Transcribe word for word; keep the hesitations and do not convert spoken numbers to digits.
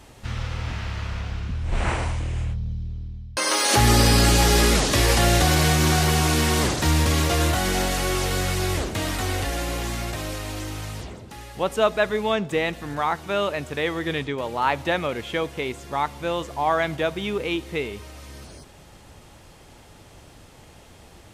What's up everyone, Dan from Rockville, and today we're going to do a live demo to showcase Rockville's R M W eight P.